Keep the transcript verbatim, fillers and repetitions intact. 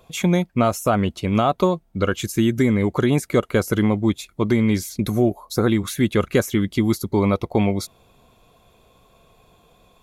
на саміті НАТО. До речі, це єдиний український оркестр і, мабуть, один із двох взагалі у світі оркестрів, які виступили на такому виступі.